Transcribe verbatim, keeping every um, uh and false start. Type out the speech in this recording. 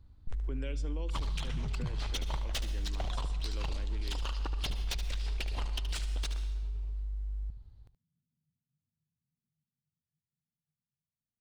When there's a lot of cabin pressure, oxygen masks will automatically